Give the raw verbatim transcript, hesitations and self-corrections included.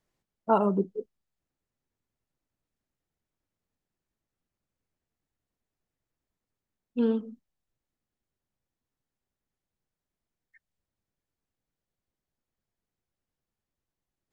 اه اه بت- مم.